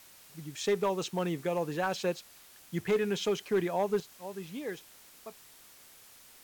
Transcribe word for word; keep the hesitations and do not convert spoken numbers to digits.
you've saved all this money, you've got all these assets, you paid into Social Security all this all these years, but